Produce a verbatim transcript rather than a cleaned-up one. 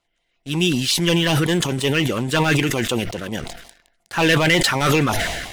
이미 이십 년이나 흐른 전쟁을 연장하기로 결정했더라면 탈레반의 장악을 막아